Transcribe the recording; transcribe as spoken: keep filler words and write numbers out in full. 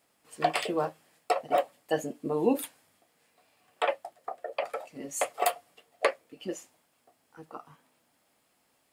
Just make sure that it doesn't move, because because I've got